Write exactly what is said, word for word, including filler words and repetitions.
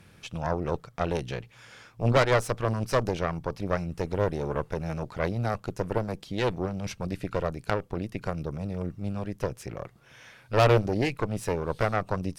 și nu au loc alegeri. Ungaria s-a pronunțat deja împotriva integrării europene în Ucraina, câtă vreme Kievul nu-și modifică radical politica în domeniul minorităților. La rândul ei, Comisia Europeană a condiționat